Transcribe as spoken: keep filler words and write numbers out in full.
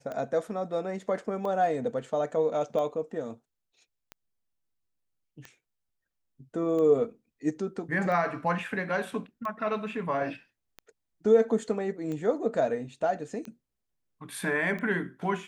Até o final do ano a gente pode comemorar ainda, pode falar que é o atual campeão. Tu, e tu, tu, Verdade, pode esfregar isso tudo na cara dos rivais. tu costuma ir em jogo, cara? Em estádio, assim? Sempre, poxa,